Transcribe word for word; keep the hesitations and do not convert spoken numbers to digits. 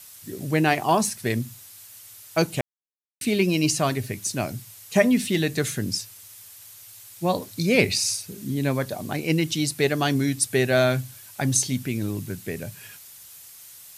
when I ask them, okay, feeling any side effects? No. Can you feel a difference? Well, yes. You know what? My energy is better. My mood's better. I'm sleeping a little bit better.